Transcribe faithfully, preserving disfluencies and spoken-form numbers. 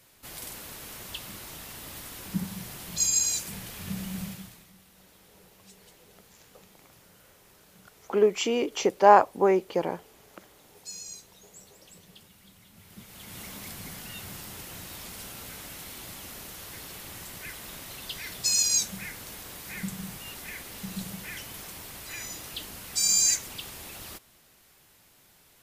Включи чета Бейкера.